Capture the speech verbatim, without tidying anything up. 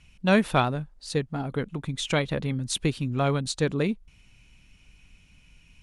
"No, father," said Margaret, looking straight at him and speaking low and steadily.